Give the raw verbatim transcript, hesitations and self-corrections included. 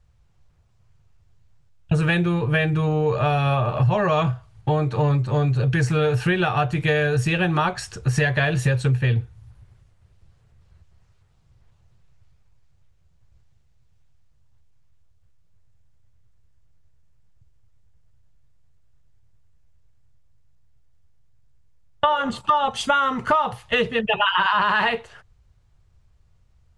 Also wenn du, wenn du äh, Horror und, und, und ein bisschen Thriller-artige Serien magst, sehr geil, sehr zu empfehlen. SpongeBob Schwammkopf, ich bin bereit.